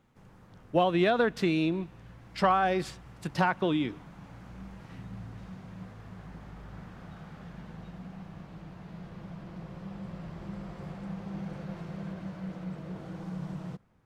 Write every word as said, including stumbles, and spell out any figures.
while the other team tries to tackle you.